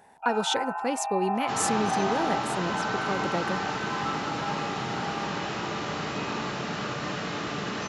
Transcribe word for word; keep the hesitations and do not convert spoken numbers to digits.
I will show the place where we met as soon as you will, Excellence, replied the beggar.